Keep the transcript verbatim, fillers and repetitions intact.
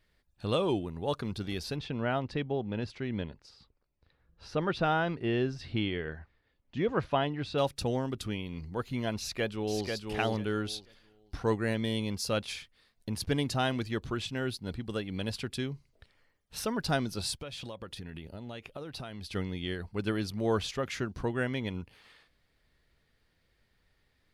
Hello and welcome to the Ascension Roundtable Ministry Minutes. Summertime is here. Do you ever find yourself torn between working on schedules, schedules calendars, schedules. programming and such, and spending time with your parishioners and the people that you minister to? Summertime is a special opportunity, unlike other times during the year where there is more structured programming and